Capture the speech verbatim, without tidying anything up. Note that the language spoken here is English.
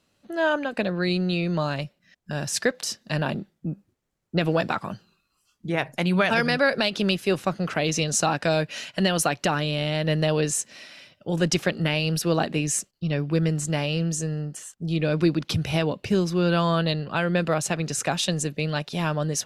no, I'm not going to renew my uh, script, and I n- never went back on. Yeah, and you weren't. I remember it making me feel fucking crazy and psycho, and there was like Diane, and there was all the different names were like these, you know, women's names, and, you know, we would compare what pills we were on, and I remember us having discussions of being like, yeah, I'm on this